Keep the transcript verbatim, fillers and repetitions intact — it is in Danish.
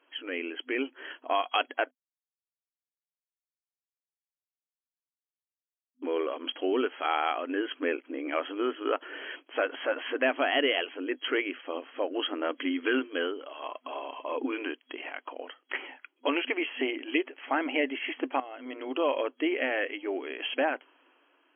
internationale spil. Og, og, og mål om strålefare og nedsmeltning og så videre, så, videre. Så, så, så derfor er det altså lidt tricky for, for russerne at blive ved med at, at, at udnytte det her kort. Og nu skal vi se lidt frem her de sidste par minutter, og det er jo svært